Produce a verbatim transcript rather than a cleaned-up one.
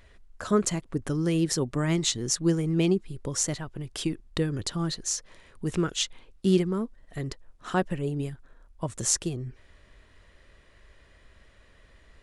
Contact with the leaves or branches will in many people set up an acute dermatitis with much edema and hyperemia of the skin.